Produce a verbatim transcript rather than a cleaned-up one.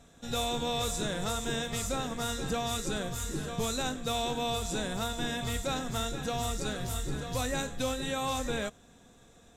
آوازه همه میفهمن تازه، بلند آوازه همه میفهمن تازه، باید دنیا به